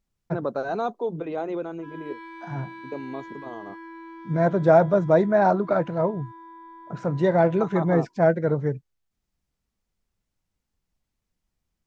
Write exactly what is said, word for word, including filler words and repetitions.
मैंने बताया ना आपको बिरयानी बनाने के लिए, हाँ, एकदम मस्त बनाना। मैं तो जा बस भाई, मैं आलू काट रहा हूँ। अब सब्जियां काट लो, फिर मैं स्टार्ट करूँ फिर।